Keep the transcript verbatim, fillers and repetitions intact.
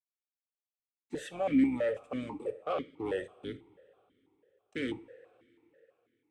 This morning I found a calculator. Hmm.